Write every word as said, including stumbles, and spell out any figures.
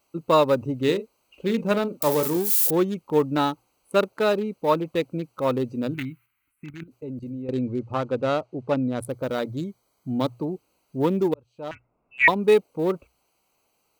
ಅಲ್ಪಾವಧಿಗೆ ಶ್ರೀಧರನ್ ಅವರು ಕೋಯಿಕೋಡ್ನ ಸರ್ಕಾರಿ ಪಾಲಿಟೆಕ್ನಿಕ್ ಕಾಲೇಜಿನಲ್ಲಿ ಸಿವಿಲ್ ಎಂಜಿನಿಯರಿಂಗ್ ವಿಭಾಗದ ಉಪನ್ಯಾಸಕರಾಗಿ ಮತ್ತು ಒಂದು ವರ್ಷ ಬಾಂಬೆ ಪೋರ್ಟ್